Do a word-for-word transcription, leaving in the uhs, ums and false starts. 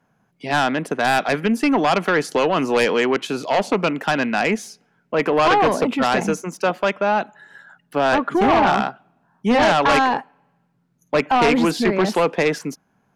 Yeah, I'm into that. I've been seeing a lot of very slow ones lately, which has also been kind of nice. Like a lot oh, of good surprises and stuff like that. But oh, cool. yeah, yeah, what, like uh, like Pig oh, was, was super slow paced and